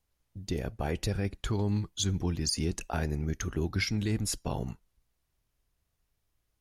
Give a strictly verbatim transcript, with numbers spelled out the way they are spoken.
Der Beiterekturm symbolisiert einen mythologischen Lebensbaum.